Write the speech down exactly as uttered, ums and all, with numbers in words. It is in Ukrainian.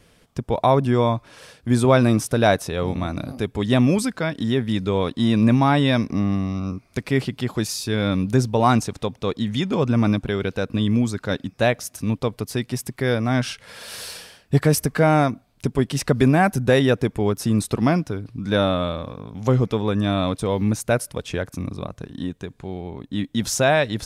Типу, аудіо-візуальна інсталяція у мене. Типу, є музика і є відео. І немає м, таких якихось дисбалансів. Тобто, і відео для мене пріоритетне, і музика, і текст. Ну, тобто, це якесь таке, знаєш, якась така, типу, якийсь кабінет, де є, типу, ці інструменти для виготовлення оцього мистецтва, чи як це назвати. І, типу, і, і все, і